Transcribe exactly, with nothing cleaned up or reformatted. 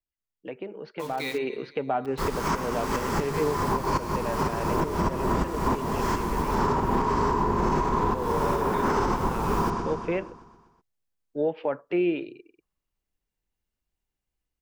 लेकिन उसके बाद ओके। भी उसके बाद भी उसके बच्चे हो जाते हैं, फिर भी वो बिज़नेस चलते रहता है, लेकिन रेज़ोल्यूशन उसकी इंडस्ट्री में नहीं है। तो हाँ, तो फिर वो फ़ोर्टी